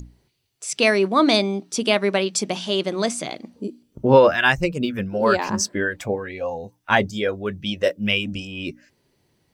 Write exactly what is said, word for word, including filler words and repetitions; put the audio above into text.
scary woman to get everybody to behave and listen. Well, and I think an even more yeah. conspiratorial idea would be that maybe